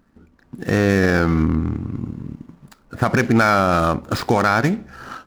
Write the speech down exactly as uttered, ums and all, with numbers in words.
ε, θα πρέπει να σκοράρει